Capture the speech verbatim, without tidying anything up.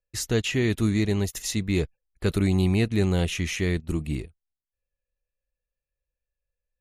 источает уверенность в себе, которую немедленно ощущают другие.